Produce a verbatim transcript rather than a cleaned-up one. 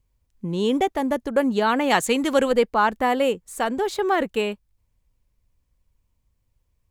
நீண்ட தந்தத்துடன் யானை அசைந்து வருவதைப் பார்த்தாலே சந்தோஷமா இருக்கே.